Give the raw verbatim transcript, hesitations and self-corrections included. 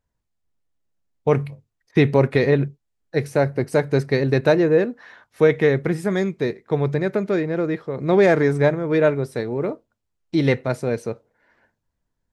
Porque, sí, porque él, exacto, exacto, es que el detalle de él fue que precisamente como tenía tanto dinero, dijo, no voy a arriesgarme, voy a ir a algo seguro, y le pasó eso.